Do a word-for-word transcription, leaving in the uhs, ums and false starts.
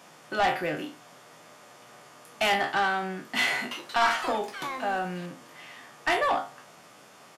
like really. And um, I hope, um, I know